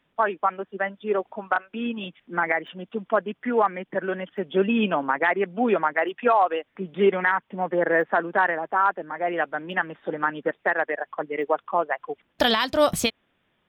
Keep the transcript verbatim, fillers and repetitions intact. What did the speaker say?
Poi quando si va in giro con bambini magari ci metti un po' di più a metterlo nel seggiolino, magari è buio, magari piove, ti giri un attimo per salutare la tata e magari la bambina ha messo le mani per terra per raccogliere qualcosa. Ecco. Tra l'altro si